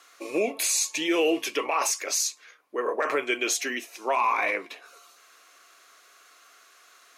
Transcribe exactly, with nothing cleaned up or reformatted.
Route steel to Damascus, where a weapons industry thrived.